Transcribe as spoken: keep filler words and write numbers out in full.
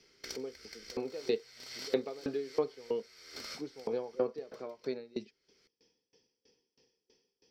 Moi, je pense que c'est mon cas, mais il y a quand même pas mal de gens qui ont, du coup, sont réorientés après avoir fait une année d'études.